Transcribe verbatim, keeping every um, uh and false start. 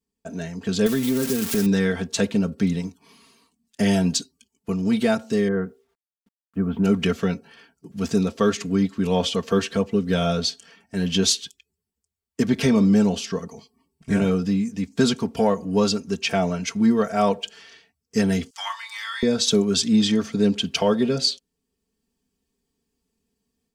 that name because every unit that had been there had taken a beating. And when we got there, it was no different. Within the first week, we lost our first couple of guys, and it just, it became a mental struggle. Yeah. You know, the, the physical part wasn't the challenge. We were out in a farming area, so it was easier for them to target us.